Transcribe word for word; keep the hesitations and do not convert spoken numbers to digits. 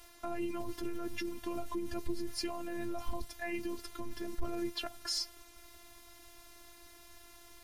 Ha inoltre raggiunto la quinta posizione nella Hot Adult Contemporary Tracks.